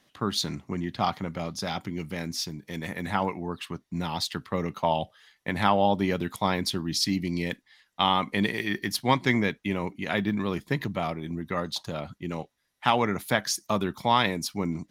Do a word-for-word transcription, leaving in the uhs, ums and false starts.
person when you're talking about zapping events and, and, and how it works with Nostr protocol and how all the other clients are receiving it. Um, and it, it's one thing that, you know, I didn't really think about it in regards to, you know, how it affects other clients when